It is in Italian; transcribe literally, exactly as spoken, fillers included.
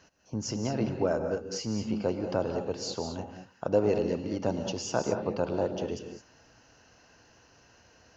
Insegnare il web significa aiutare le persone ad avere le abilità necessarie a poter leggere